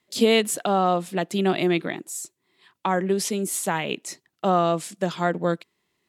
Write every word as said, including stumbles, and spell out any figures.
kids of Latino immigrants are losing sight of the hard work